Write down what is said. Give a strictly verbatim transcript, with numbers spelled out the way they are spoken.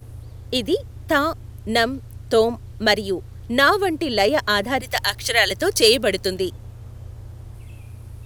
ఇది థ, నం, థోమ్ మరియు నా వంటి లయ ఆధారిత అక్షరాలతో చేయబడుతుంది.